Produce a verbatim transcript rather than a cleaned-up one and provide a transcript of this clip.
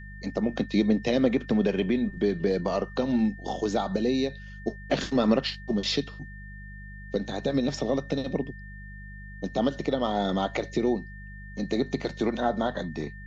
انت ممكن تجيب، انت ياما جبت مدربين ب... ب... بارقام خزعبليه وفي الاخر ما عملكش ومشيتهم، فانت هتعمل نفس الغلط تاني برضو. انت عملت كده مع مع كارتيرون، انت جبت كارتيرون قاعد معاك قد ايه؟